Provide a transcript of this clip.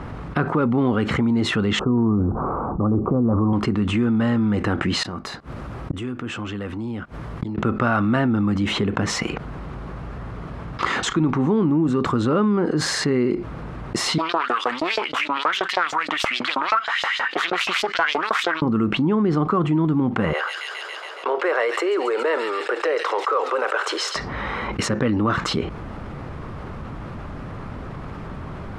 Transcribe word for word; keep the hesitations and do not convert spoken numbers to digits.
À quoi bon récriminer sur des choses dans lesquelles la volonté de Dieu même est impuissante? Dieu peut changer l'avenir, il ne peut pas même modifier le passé. Ce que nous pouvons, nous autres hommes, c'est... Si de l'opinion, mais encore du nom de mon père. Mon père a été, ou est même peut-être encore bonapartiste, et s'appelle Noirtier.